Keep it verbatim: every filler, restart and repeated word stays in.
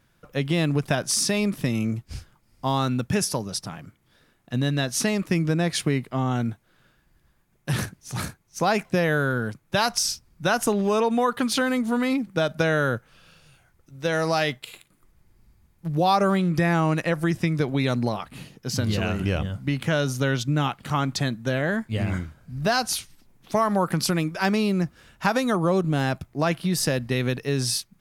again with that same thing on the pistol this time. And then that same thing the next week on it's like they're that's that's a little more concerning for me that they're they're like watering down everything that we unlock essentially yeah, yeah. because there's not content there. Yeah. Mm. That's far more concerning. I mean, having a roadmap, like you said, David, is